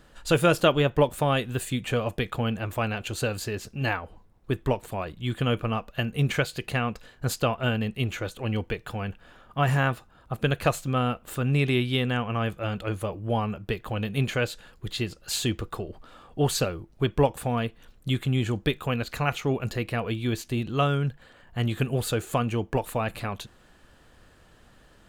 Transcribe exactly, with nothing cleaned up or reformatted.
So first up, we have BlockFi, the future of Bitcoin and financial services. Now, with BlockFi, you can open up an interest account and start earning interest on your Bitcoin. I have. I've been a customer for nearly a year now, and I've earned over one Bitcoin in interest, which is super cool. Also, with BlockFi, you can use your Bitcoin as collateral and take out a U S D loan, and you can also fund your BlockFi account.